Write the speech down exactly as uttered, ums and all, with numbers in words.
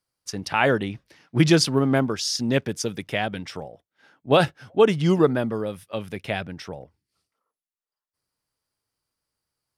its entirety. We just remember snippets of the Cabin Troll. What what do you remember of of the Cabin Troll?